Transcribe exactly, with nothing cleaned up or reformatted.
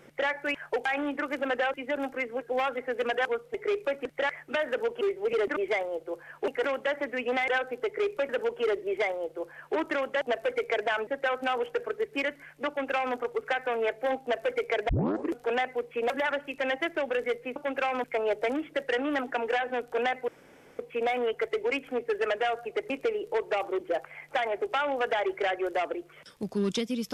Трактори, окайни и други земеделски зърнопроизводители положиха земеделците край пъти без да блокират движението. Утре от десет до единайсет земеделците край пъти да блокират движението. Утре от десет на пътя Кардам те отново ще протестират до контролно-пропускателния пункт на пътя Кардам. Гражданско неподчинение. Наблюдаващите не се съобразят с контролно-сканията. Ние ще преминем към гражданско неподчинение и категорични са земеделските питали от Добруджа. Таня Топалова, Дарик, Радио Добрич. Около четиристотин